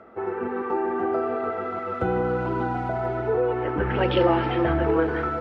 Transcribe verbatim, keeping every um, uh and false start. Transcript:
It looks like you lost another one.